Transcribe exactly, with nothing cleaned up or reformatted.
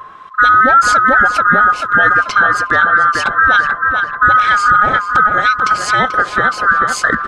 Once worth one thousand dollars, one has not the right to sacrifice herself.